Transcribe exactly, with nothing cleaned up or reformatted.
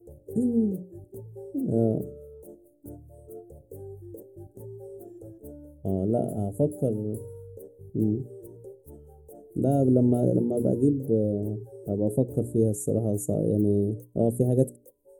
آه. اه لا هفكر. مم. لا لما لما ابقى اجيب آه، هبقى افكر فيها الصراحة صع- يعني اه في حاجات